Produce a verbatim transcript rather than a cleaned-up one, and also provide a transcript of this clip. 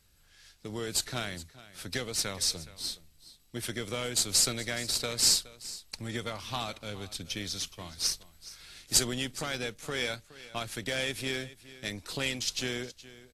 The words came, forgive us our sins. We forgive those who have sinned against us, and we give our heart over to Jesus Christ. He said, when you pray that prayer, I forgave you and cleansed you